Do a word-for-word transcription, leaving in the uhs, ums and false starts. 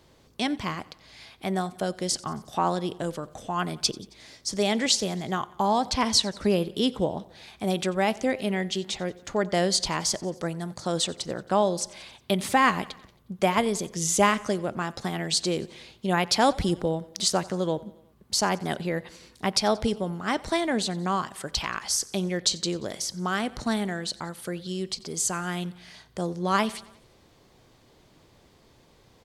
impact, and they'll focus on quality over quantity. So they understand that not all tasks are created equal, and they direct their energy t- toward those tasks that will bring them closer to their goals. In fact, that is exactly what my planners do. You know, I tell people, just like a little side note here, I tell people my planners are not for tasks and your to-do list. My planners are for you to design the life